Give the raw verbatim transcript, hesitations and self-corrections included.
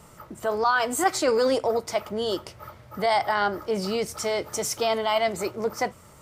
the line. This is actually a really old technique that um, is used to, to scan an item. It looks at